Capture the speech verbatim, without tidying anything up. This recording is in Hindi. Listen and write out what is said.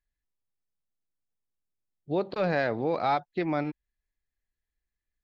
वो तो है, वो आपके मन